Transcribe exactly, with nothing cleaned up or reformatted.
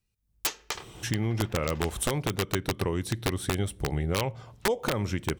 všimnúť, že Tarabovcom, teda tejto trojici, ktorú si Jeňo spomínal, okamžite